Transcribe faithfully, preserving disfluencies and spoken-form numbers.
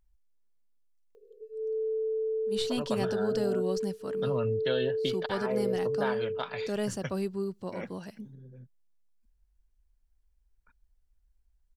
Myšlienky nadobúdajú rôzne formy. Sú podobné mrakom, ktoré sa pohybujú po oblohe.